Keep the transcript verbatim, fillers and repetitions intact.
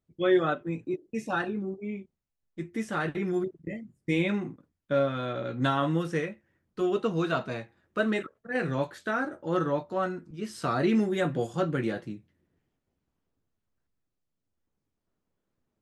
कोई बात नहीं, इतनी सारी मूवी, इतनी सारी मूवी है सेम नामों से, तो वो तो हो जाता है। पर मेरे को लग रहा है रॉक स्टार और रॉक ऑन ये सारी मूवियां बहुत बढ़िया थी।